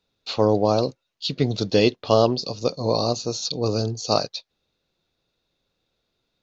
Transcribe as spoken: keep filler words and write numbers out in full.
for a while, keeping the date palms of the oasis within sight.